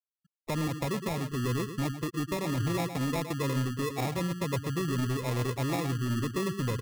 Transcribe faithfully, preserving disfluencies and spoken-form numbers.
ತಮ್ಮ ಪರಿಚಾರಿಕೆಯರು ಮತ್ತು ಇತರ ಮಹಿಳಾ ಸಂಗಾತಿಗಳೊಂದಿಗೆ ಆಗಮಿಸಬಹುದು ಎಂದು ಅವರು ಅಲ್ಲಾವುದ್ದೀನ್ಗೆ ತಿಳಿಸಿದರು.